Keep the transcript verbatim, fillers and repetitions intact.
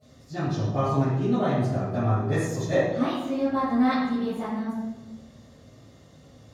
ジャンクションパーソナリティのライムスター歌丸です。そしてはい、水曜パートナー ティービーエス アナウンサー